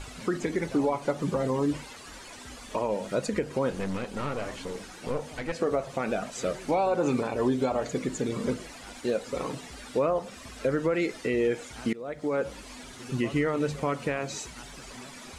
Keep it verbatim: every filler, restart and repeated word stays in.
free ticket if we walked up in bright orange? Oh, that's a good point. They might not, actually. Well, I guess we're about to find out, so. Well, it doesn't matter. We've got our tickets anyway. Yep. So. Well, everybody, if you like what you hear on this podcast,